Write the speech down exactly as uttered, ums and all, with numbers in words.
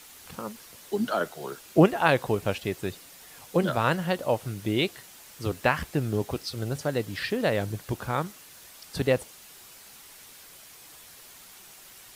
Tanz. Und Alkohol. Und Alkohol, versteht sich. Und ja. waren halt auf dem Weg, so dachte Mirko zumindest, weil er die Schilder ja mitbekam, zu der